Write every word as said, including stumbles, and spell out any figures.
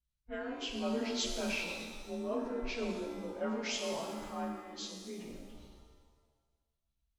Parents, mothers especially, will love their children whatever so unkindly disobedient.